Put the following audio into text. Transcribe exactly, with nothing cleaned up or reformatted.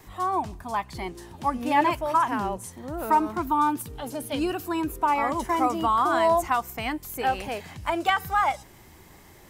home collection. Organic Beautiful cottons from Provence. I was gonna say, beautifully inspired, oh, trendy, Provence, cool. How fancy. Okay, and guess what?